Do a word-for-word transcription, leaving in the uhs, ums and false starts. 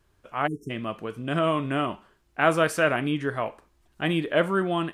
I came up with. No, no. As I said, I need your help. I need everyone